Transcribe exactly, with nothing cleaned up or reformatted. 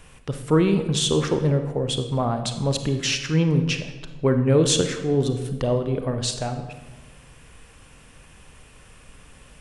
The free and social intercourse of minds must be extremely checked, where no such rules of fidelity are established.